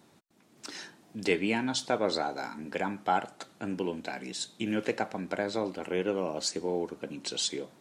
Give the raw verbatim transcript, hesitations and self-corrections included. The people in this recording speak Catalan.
Debian està basada, en gran part, en voluntaris, i no té cap empresa al darrere de la seva organització.